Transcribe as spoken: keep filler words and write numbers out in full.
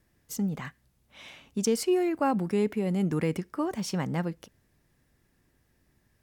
습니다. 이제 수요일과 목요일 표현은 노래 듣고 다시 만나볼게요.